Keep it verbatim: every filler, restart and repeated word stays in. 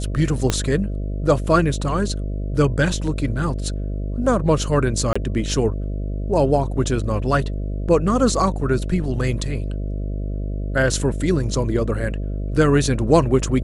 It's beautiful skin, the finest eyes, the best looking mouths, not much heart inside to be sure, a walk which is not light, but not as awkward as people maintain. As for feelings, on the other hand, there isn't one which we